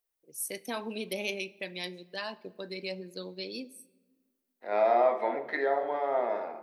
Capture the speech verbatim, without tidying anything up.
Você tem alguma ideia aí para me ajudar que eu poderia resolver isso? Ah, vamos criar uma